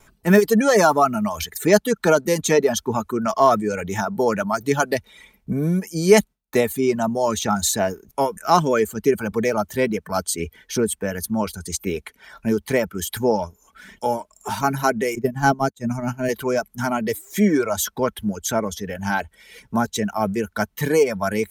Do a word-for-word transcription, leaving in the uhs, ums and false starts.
Men vet du, nu är jag av annan åsikt. För jag tycker att den kedjan skulle ha kunnat avgöra de här båda. De hade mm, jättefina målchanser. Och Aho är för tillfället på delad tredje plats i slutspelets målstatistik. Han har gjort tre plus två. Och han hade i den här matchen, han hade, tror jag, han hade fyra skott mot Saros i den här matchen, av vilka tre var